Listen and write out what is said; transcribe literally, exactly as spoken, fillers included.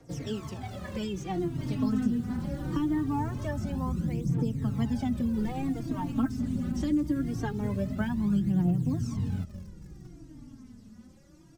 agent pays ano, difficulty. However, Chelsea will face the competition to land the strikers, Senator this summer with probably reliables.